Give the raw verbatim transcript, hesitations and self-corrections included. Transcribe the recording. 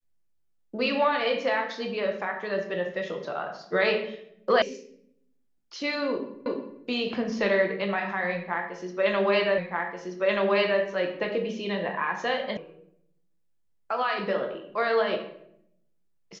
we want it to actually be a factor that's beneficial to us, right? Like to be considered in my hiring practices, but in a way that practices, but in a way that's like that could be seen as an asset and a liability, or like